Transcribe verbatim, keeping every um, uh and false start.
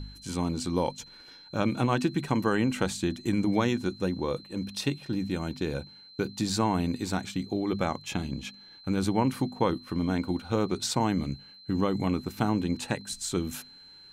designers a lot. Um, and I did become very interested in the way that they work, and particularly the idea that design is actually all about change. And there's a wonderful quote from a man called Herbert Simon, who wrote one of the founding texts of